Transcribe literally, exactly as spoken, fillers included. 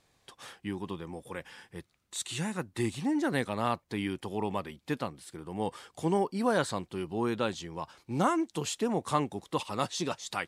ということで、もうこれえ付き合いができねえんじゃねえかなっていうところまで言ってたんですけれども、この岩屋さんという防衛大臣は何としても韓国と話がしたい